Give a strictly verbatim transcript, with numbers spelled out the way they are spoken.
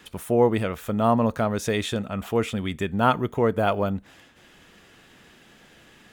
Before, we had a phenomenal conversation. Unfortunately, we did not record that one.